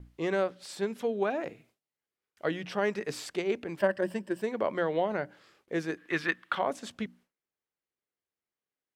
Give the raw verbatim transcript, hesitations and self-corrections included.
in a sinful way? Are you trying to escape? In fact, I think the thing about marijuana is it is it causes people